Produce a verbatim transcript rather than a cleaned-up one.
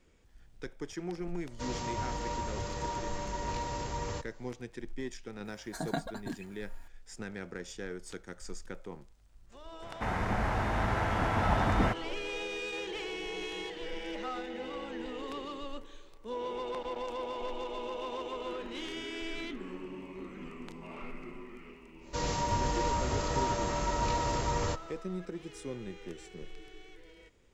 Так почему же мы в Южной Африке должны терпеть? Как можно терпеть, что на нашей собственной земле с нами обращаются как со скотом? Это не традиционные песни.